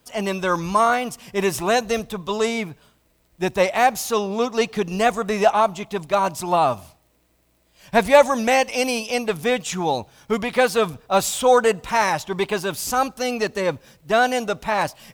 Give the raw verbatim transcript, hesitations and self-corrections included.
and in their minds, it has led them to believe that they absolutely could never be the object of God's love. Have you ever met any individual who, because of a sordid past or because of something that they have done in the past,